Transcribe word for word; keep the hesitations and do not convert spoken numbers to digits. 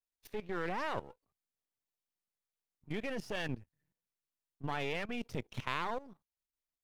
figure it out. You're going to send Miami to Cal?